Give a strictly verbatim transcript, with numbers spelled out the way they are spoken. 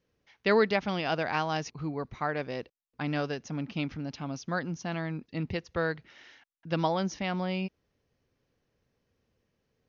There were definitely other allies who were part of it. I know that someone came from the Thomas Merton Center in, in Pittsburgh, the Mullins family.